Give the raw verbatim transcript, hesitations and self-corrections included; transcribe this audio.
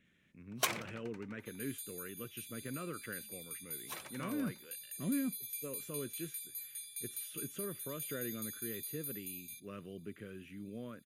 Mm-hmm. How the hell would we make a news story? Let's just make another Transformers movie. You know, oh, yeah. like oh yeah. So so it's just it's it's sort of frustrating on the creativity level because you want